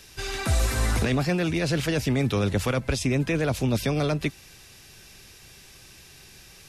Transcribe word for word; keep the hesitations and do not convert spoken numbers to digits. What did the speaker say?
La imagen del día es el fallecimiento del que fuera presidente de la Fundación Atlántico